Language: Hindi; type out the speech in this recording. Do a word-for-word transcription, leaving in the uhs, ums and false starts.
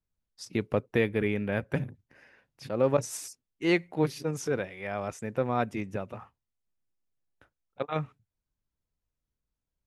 उसके पत्ते ग्रीन रहते हैं। चलो बस, एक क्वेश्चन से रह गया बस, नहीं तो मैं आज जीत जाता। चलो।